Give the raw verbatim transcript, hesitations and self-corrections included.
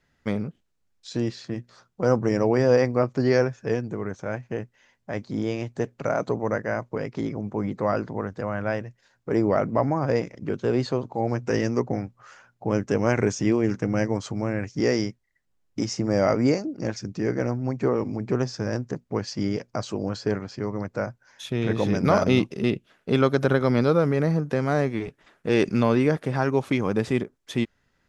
Menos. Sí, sí. Bueno, primero voy a ver en cuánto llega el excedente, porque sabes que aquí en este estrato por acá puede que llegue un poquito alto por el tema del aire. Pero igual, vamos a ver. Yo te aviso cómo me está yendo con, con el tema de residuos y el tema de consumo de energía. Y, y si me va bien, en el sentido de que no es mucho, mucho el excedente, pues sí asumo ese recibo que me está Sí, sí. No, y, recomendando. y, y lo que te recomiendo también es el tema de que eh, no digas que es algo fijo. Es decir, si